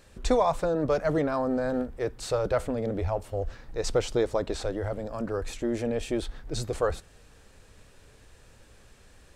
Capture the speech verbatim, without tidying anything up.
too often, but every now and then it's uh, definitely going to be helpful, especially if, like you said, you're having under extrusion issues. This is the first